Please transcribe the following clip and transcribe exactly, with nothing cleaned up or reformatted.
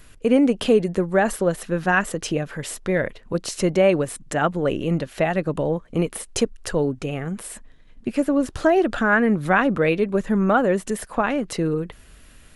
It indicated the restless vivacity of her spirit, which today was doubly indefatigable in its tiptoe dance, because it was played upon and vibrated with her mother's disquietude.